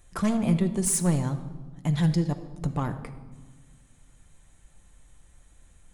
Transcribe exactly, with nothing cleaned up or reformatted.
Clayne entered the swale and hunted up the bark.